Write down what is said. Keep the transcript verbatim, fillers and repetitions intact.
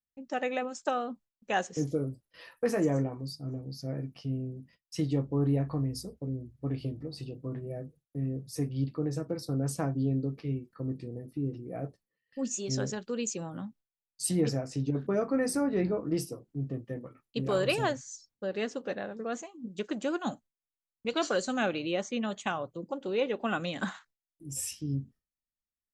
Entonces arreglemos todo. ¿Qué haces? Entonces, pues ahí hablamos, hablamos a ver que si yo podría con eso, por, por ejemplo, si yo podría eh, seguir con esa persona sabiendo que cometió una infidelidad. Uy, sí, eso va a eh, ser durísimo, ¿no? sí, o Y, sea, si yo puedo con eso, yo digo, listo, intentémoslo, y vamos a ver. podrías, podrías superar algo así. Yo, cre- yo no. Yo creo que por eso me abriría así, no, chao, tú con tu vida, yo con la mía. Sí,